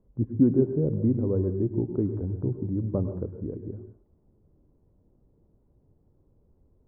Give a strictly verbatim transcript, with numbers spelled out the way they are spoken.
जिसकी वजह से अरबील हवाई अड्डे को कई घंटों के लिए बंद कर दिया गया।